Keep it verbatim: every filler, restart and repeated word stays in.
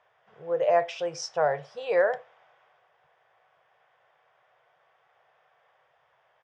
would actually start here.